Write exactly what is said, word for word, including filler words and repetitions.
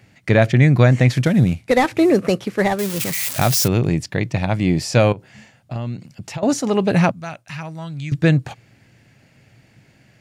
Good afternoon, Gwen. Thanks for joining me. Good afternoon. Thank you for having me here. Absolutely. It's great to have you. So um, tell us a little bit how, about how long you've been